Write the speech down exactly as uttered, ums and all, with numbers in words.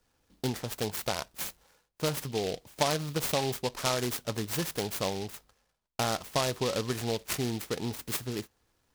interesting stats. First of all, five of the songs were parodies of existing songs. Uh, five were original tunes written specifically